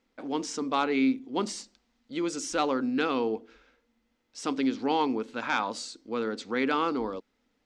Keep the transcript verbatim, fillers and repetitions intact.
Once somebody, once you as a seller know something is wrong with the house, whether it's radon or